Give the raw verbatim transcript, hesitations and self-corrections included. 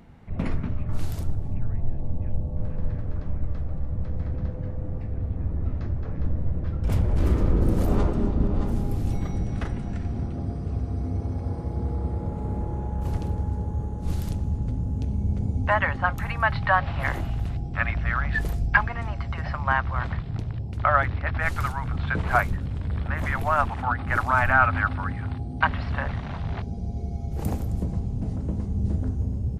Betters, I'm pretty much done here. Any theories? I'm gonna need to do some lab work. Alright, head back to the roof and sit tight. It may be a while before we can get a ride out of there for you. Understood.